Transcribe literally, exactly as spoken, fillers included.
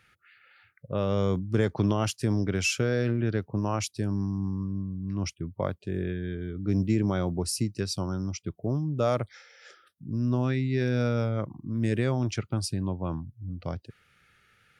recunoaștem greșeli, recunoaștem, nu știu, poate gândiri mai obosite sau nu știu cum, dar noi mereu încercăm să inovăm în toate.